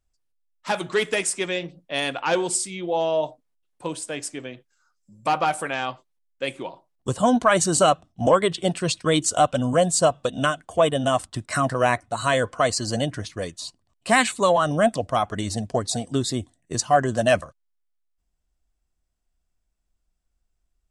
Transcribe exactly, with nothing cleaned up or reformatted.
have a great Thanksgiving, and I will see you all post-Thanksgiving. Bye-bye for now. Thank you all. With home prices up, mortgage interest rates up, and rents up, but not quite enough to counteract the higher prices and interest rates, cash flow on rental properties in Port Saint Lucie is harder than ever.